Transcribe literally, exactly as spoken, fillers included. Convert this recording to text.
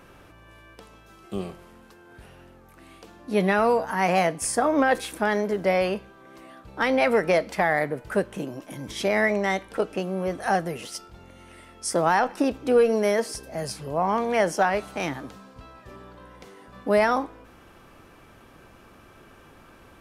Mm. You know, I had so much fun today. I never get tired of cooking and sharing that cooking with others. So I'll keep doing this as long as I can. Well,